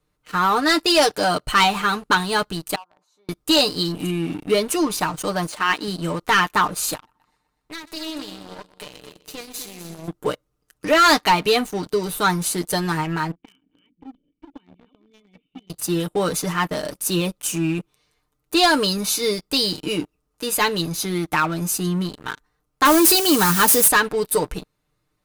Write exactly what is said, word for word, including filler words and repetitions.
好，那第二个排行榜要比较的是电影与原著小说的差异，由大到小。那第一名我给《天使与魔鬼》，我觉得它的改编幅度算是真的还蛮大的，不管是中间的细节或者是它的结局。第二名是《地狱》，第三名是《达文西密码》。达文西密码它是三部作品，